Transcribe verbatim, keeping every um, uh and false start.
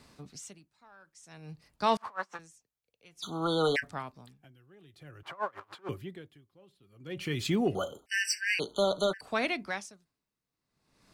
city parks and golf courses, it's really a problem. And they're really territorial, too. If you get too close to them, they chase you away. They're, they're quite aggressive.